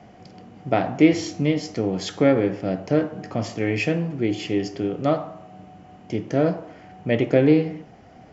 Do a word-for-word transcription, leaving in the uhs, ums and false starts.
But this needs to square with a third consideration, which is to not deter medically